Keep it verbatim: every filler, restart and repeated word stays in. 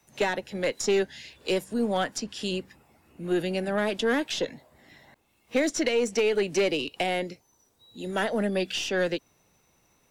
got to commit to if we want to keep moving in the right direction. Here's today's daily ditty, and you might want to make sure that